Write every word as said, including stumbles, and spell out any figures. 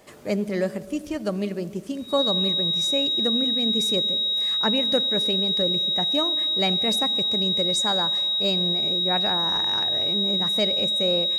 entre los ejercicios dos mil veinticinco, dos mil veintiséis y dos mil veintisiete. Abierto el procedimiento de licitación, las empresas que estén interesadas en, llevar a, en hacer este